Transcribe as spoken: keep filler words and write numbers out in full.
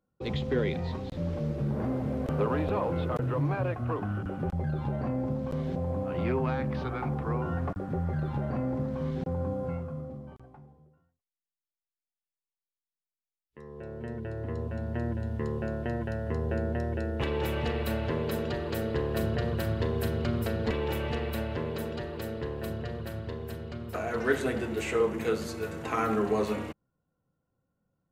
experiences. The results are dramatic proof. Are you accident proof? I originally did the show because at the time there wasn't